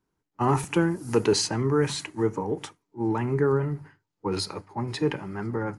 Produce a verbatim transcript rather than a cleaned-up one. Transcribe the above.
After the Decembrist revolt, Langeron was appointed a member of